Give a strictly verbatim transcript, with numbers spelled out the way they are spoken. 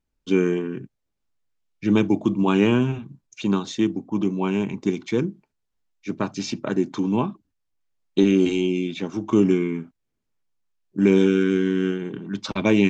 je, je mets beaucoup de moyens financiers, beaucoup de moyens intellectuels. Je participe à des tournois et j'avoue que le, le, le travail est